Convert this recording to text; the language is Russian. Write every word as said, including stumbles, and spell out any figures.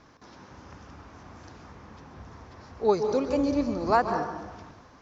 Ой, только не ревнуй, ладно?